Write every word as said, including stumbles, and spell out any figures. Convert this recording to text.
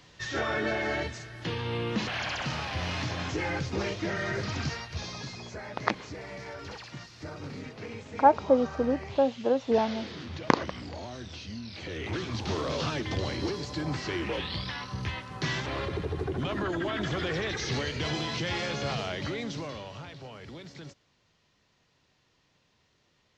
Charlotte. Как повеселиться с друзьями.